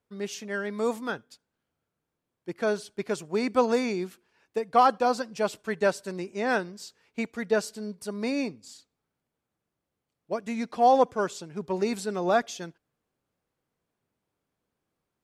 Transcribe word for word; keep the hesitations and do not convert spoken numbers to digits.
missionary movement. Because, because we believe that God doesn't just predestine the ends, He predestines the means. What do you call a person who believes in election